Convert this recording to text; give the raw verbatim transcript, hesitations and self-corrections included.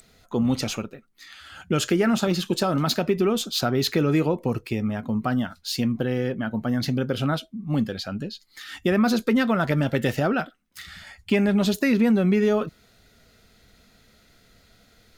con mucha suerte. Los que ya nos habéis escuchado en más capítulos, sabéis que lo digo porque me acompaña siempre, me acompañan siempre personas muy interesantes. Y además es peña con la que me apetece hablar. Quienes nos estéis viendo en vídeo,